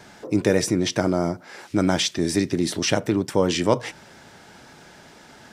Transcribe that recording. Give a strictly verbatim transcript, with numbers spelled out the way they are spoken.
интересни неща на, на нашите зрители и слушатели от твоя живот.